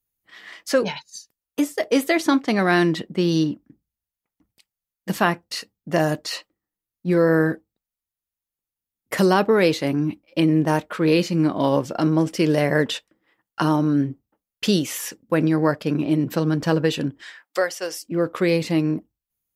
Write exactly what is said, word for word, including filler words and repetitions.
So yes. is there, is there something around the the fact that you're collaborating in that creating of a multi-layered um, piece when you're working in film and television versus you're creating